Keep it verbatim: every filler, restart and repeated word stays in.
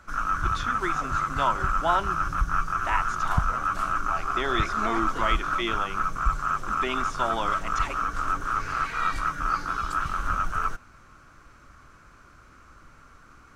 For two reasons, no. One, that's tough, man. Like, there is no greater feeling than being solo and taking...